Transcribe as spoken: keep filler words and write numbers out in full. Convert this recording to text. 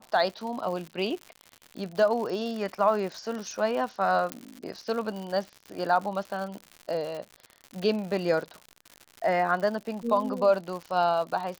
بتاعتهم أو الbreak يبدأوا إيه، يطلعوا يفصلوا شوية، فبيفصلوا بالناس يلعبوا مثلًا آآ game بلياردو، آآ عندنا ping pong إمم. برضه، فباحس